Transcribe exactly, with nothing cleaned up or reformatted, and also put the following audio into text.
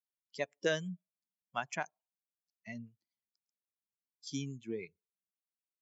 Captain, Marchand, and Kindred.